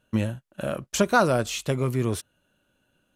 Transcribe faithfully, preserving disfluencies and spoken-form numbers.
przekazać tego wirusa.